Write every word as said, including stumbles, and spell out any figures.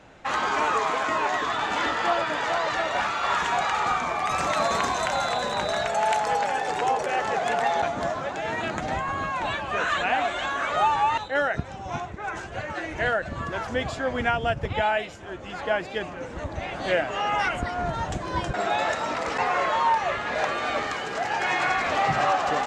Eric, Eric, let's make sure we not let the guys, or these guys get, yeah.